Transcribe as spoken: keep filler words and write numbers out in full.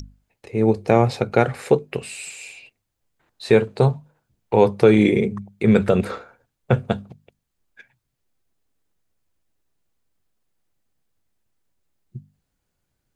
Te gustaba sacar fotos, ¿cierto? ¿O estoy inventando?